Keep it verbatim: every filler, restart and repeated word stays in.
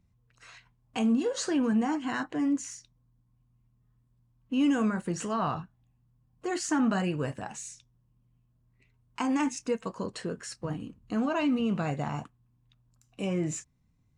And usually when that happens, you know Murphy's Law, there's somebody with us. And that's difficult to explain. And what I mean by that is